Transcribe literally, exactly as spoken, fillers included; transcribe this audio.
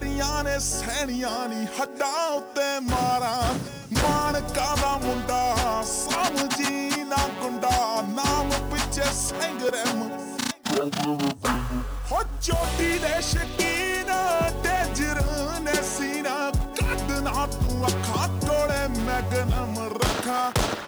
ਟੀਆਂ ਨੇ ਸੈਣੀਆਂ ਨੀ ਹੱਡਾਂ ਉੱਤੇ ਮਾਰਾਂ ਮਾਣਕਾ ਦਾ ਮੁੰਡਾ ਸਮਝੀ ਨਾ ਗੁੰਡਾ ਨਾਮ ਪਿੱਛੇ ਸੰਗਰਮ ਹੋ ਚੋਟੀ ਦੇ ਸ਼ਕੀਨ ਡੇਂਜਰ ਨੇ ਸੀਨਾ ਕੱਢਣਾ ਤੂੰ ਅੱਖਾਂ ਕੋਲੇ ਮੈਗਨਮ ਰੱਖਾਂ